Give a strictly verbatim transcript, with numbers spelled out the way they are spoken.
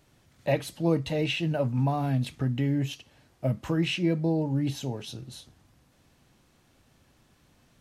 Exploitation of mines produced appreciable resources.